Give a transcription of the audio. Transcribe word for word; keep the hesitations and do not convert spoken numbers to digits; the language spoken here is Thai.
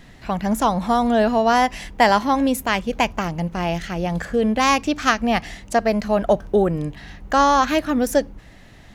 ของทั้งสองห้องเลยเพราะว่าแต่ละห้องมีสไตล์ที่แตกต่างกันไปค่ะอย่างคืนแรกที่พักเนี่ยจะเป็นโทนอบอุ่นก็ให้ความรู้สึก